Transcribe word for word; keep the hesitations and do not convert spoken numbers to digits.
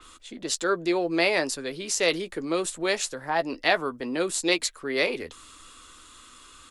She disturbed the old man so that he said he could most wish there hadn't ever been no snakes created.